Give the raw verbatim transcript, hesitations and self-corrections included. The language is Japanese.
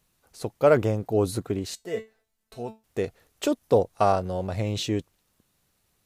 そっから原稿作りして撮ってちょっとあの、まあ、編集